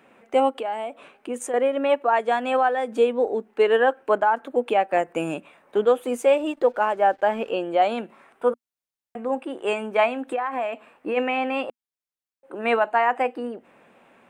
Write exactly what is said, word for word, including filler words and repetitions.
वो क्या है कि शरीर में पाए जाने वाला जैव उत्प्रेरक पदार्थ को क्या कहते हैं? तो दोस्तों इसे ही तो कहा जाता है एंजाइम। तो दूं कि एंजाइम क्या है, ये मैंने मैं बताया था कि